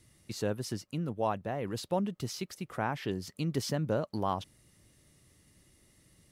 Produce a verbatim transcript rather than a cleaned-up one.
Services in the Wide Bay responded to sixty crashes in December last year.